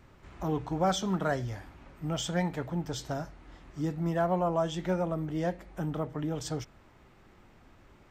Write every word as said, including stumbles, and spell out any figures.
El Cubà somreia, no sabent què contestar, i admirava la lògica de l'embriac en repel·lir el seu somriure.